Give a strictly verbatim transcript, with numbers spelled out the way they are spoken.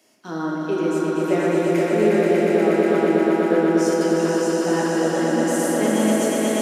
Um, it is very clear that we are not those to pass that will in the Senate.